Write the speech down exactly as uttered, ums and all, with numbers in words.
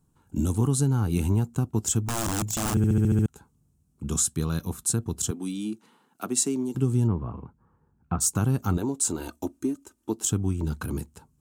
Novorozená jehňata potřebují nejdříve. Dospělé ovce potřebují, aby se jim někdo věnoval. A staré a nemocné opět potřebují nakrmit.